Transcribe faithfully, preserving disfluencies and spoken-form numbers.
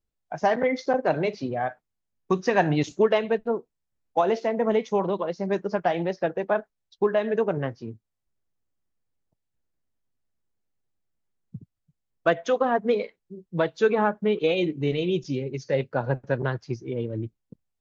Assignments तो यार करने चाहिए यार, खुद से करनी चाहिए स्कूल टाइम पे तो। कॉलेज टाइम पे भले ही छोड़ दो, कॉलेज टाइम पे तो सब टाइम वेस्ट करते हैं, पर स्कूल टाइम में तो करना चाहिए। बच्चों का हाथ में, बच्चों के हाथ में एआई देने ही नहीं चाहिए इस टाइप का खतरनाक चीज एआई वाली।